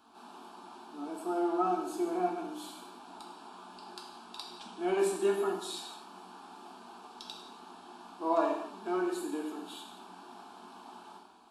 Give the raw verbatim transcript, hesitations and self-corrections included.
Now let's let her run and see what happens. Notice the difference. Boy, notice the difference.